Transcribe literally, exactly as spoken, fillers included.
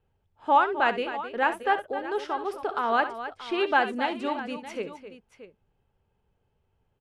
Horn বাদে রাস্তার অন্য সমস্ত আওয়াজ সেই বাজনায় যোগ দিচ্ছে।